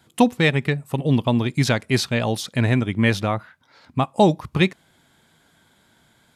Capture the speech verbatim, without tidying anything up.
Topwerken van onder andere Isaac Israëls en Hendrik Mesdag, maar ook prik